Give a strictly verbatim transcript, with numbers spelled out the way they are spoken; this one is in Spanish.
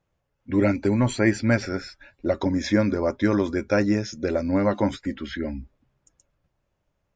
Durante unos seis meses, la comisión debatió los detalles de la nueva Constitución.